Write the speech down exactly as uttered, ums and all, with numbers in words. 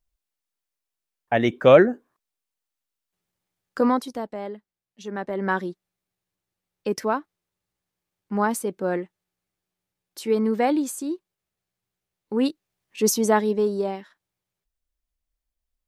À l'école. Comment tu t'appelles? Je m'appelle Marie. Et toi? Moi, c'est Paul. Tu es nouvelle ici? Oui, je suis arrivée hier.